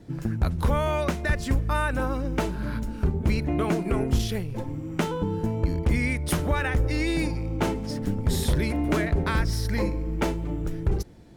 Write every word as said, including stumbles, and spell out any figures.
a cause that you honor. We don't know shame. You eat what I eat, you sleep where I sleep.